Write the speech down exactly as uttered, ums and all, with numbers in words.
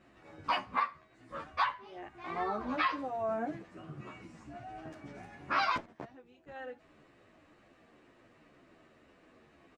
Yeah, on the floor. Have you got a